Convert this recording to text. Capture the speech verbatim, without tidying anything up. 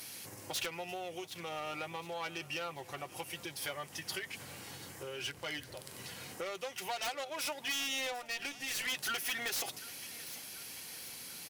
Parce qu'à un moment en route, ma, la maman allait bien, donc on a profité de faire un petit truc. Euh, j'ai pas eu le temps. Euh, donc voilà, alors aujourd'hui, on est le dix-huit, le film est sorti.